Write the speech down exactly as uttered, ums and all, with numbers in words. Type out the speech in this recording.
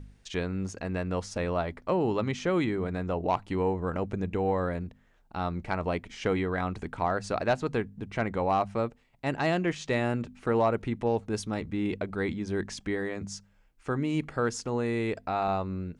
questions, and then they'll say like, oh, let me show you, and then they'll walk you over and open the door and um, kind of like show you around the car. So that's what they're, they're trying to go off of. And I understand for a lot of people this might be a great user experience. For me personally, um,